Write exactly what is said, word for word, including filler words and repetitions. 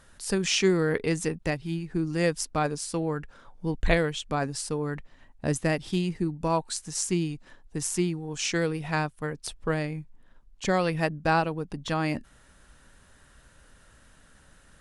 So sure is it that he who lives by the sword will perish by the sword, as that he who balks the sea, the sea will surely have for its prey. Charlie had battle with the giant,